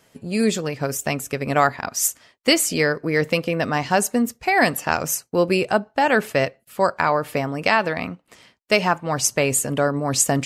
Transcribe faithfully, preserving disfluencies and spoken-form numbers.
usually host Thanksgiving at our house. This year, we are thinking that my husband's parents' house will be a better fit for our family gathering. They have more space and are more central